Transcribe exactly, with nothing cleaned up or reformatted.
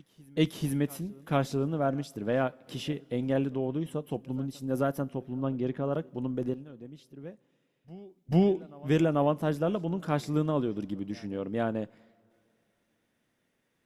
ek hizmetin karşılığını vermiştir. Veya kişi engelli doğduysa toplumun içinde zaten toplumdan geri kalarak bunun bedelini ödemiştir ve bu verilen avantajlarla bunun karşılığını alıyordur gibi düşünüyorum. Yani